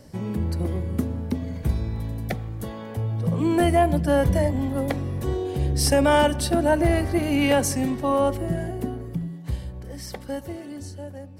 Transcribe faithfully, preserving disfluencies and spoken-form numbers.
Donde ya no te tengo, se marchó la alegría sin poder despedirse de ti.